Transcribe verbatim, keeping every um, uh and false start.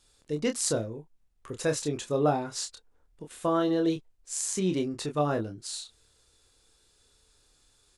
They did so, protesting to the last, but finally ceding to violence.